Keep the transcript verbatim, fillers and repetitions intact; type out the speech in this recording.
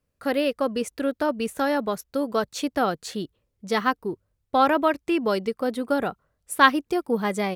ଖରେ ଏକ ବିସ୍ତୃତ ବିଷୟବସ୍ତୁ ଗଚ୍ଛିତ ଅଛି, ଯାହାକୁ ପରବର୍ତ୍ତୀ ବୈଦିକ ଯୁଗର ସାହିତ୍ୟ କୁହାଯାଏ ।